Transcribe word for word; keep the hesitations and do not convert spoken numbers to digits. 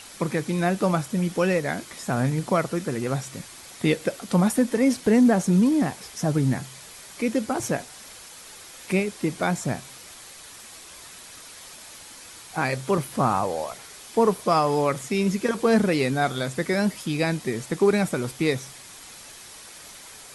Porque al final tomaste mi polera, que estaba en mi cuarto, y te la llevaste. Te, te, tomaste tres prendas mías, Sabrina. ¿Qué te pasa? ¿Qué te pasa? Ay, por favor. Por favor. Sí, ni siquiera puedes rellenarlas. Te quedan gigantes. Te cubren hasta los pies.